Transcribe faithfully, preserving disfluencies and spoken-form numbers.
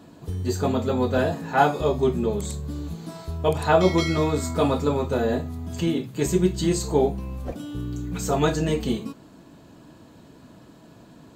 जिसका मतलब होता है हैव अ गुड नोज। अब हैव अ गुड नोज का मतलब होता है कि किसी भी चीज़ को समझने की